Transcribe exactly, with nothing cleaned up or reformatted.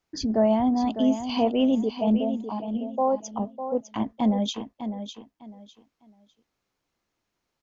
Guyana is heavily dependent on imports of food and energy.